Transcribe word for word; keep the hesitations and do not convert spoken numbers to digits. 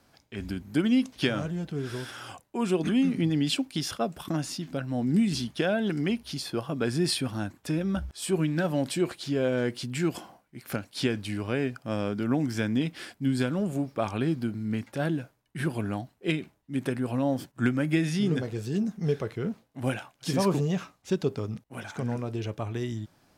Et de Dominique. Salut à tous les autres. Aujourd'hui, une émission qui sera principalement musicale, mais qui sera basée sur un thème, sur une aventure qui, a, qui dure, enfin qui a duré euh, de longues années. Nous allons vous parler de Métal Hurlant. Et Métal Hurlant, le magazine. Le magazine, mais pas que. Voilà. Qui va revenir cet automne. Voilà. Parce qu'on en a déjà parlé